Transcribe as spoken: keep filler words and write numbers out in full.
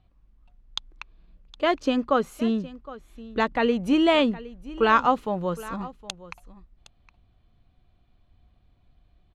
Kẹ́ẹ̀chẹ́ Nkosi Lakalidilei kula ọfọ̀nvọsọ.